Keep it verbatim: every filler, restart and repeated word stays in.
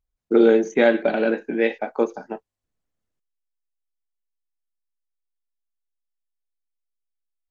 prudencial para hablar de, de estas cosas, ¿no?